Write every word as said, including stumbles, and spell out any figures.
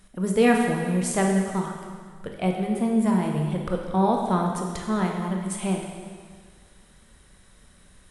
It was therefore near seven o'clock, but Edmund's anxiety had put all thoughts of time out of his head.